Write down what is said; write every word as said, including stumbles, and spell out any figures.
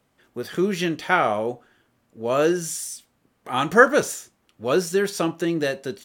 with Hu Jintao was on purpose? Was there something that the